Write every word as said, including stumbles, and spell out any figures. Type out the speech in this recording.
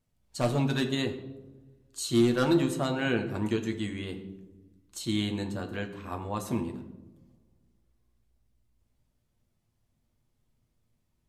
자손들에게 지혜라는 유산을 남겨주기 위해 지혜 있는 자들을 다 모았습니다.